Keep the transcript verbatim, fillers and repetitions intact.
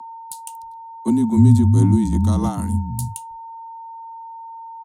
onígun méjì pẹ̀lú ìyíká láàrin.